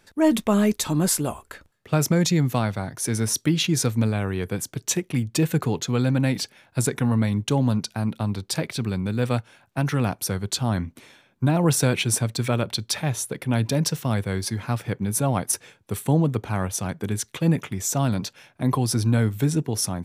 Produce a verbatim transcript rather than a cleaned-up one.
Read by Thomas Locke. Plasmodium vivax is a species of malaria that's particularly difficult to eliminate as it can remain dormant and undetectable in the liver and relapse over time. Now researchers have developed a test that can identify those who have hypnozoites, the form of the parasite that is clinically silent and causes no visible signs